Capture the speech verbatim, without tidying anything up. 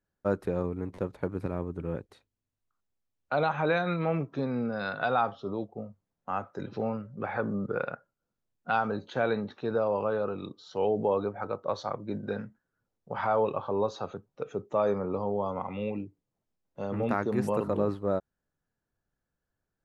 دلوقتي او اللي انت بتحب تلعبه دلوقتي؟ انا حاليا ممكن آه، العب سودوكو على التليفون. بحب آه، اعمل تشالنج كده واغير الصعوبة واجيب حاجات اصعب جدا واحاول اخلصها في الت- في التايم اللي هو معمول. آه، انت ممكن عجزت برضو. خلاص بقى؟